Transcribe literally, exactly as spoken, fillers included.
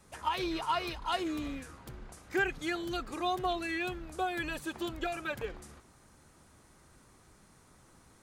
Ay ay ay! kırk yıllık Romalıyım, böyle sütun görmedim.